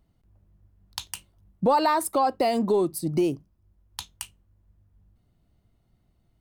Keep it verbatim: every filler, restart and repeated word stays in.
Bola score ten goals today.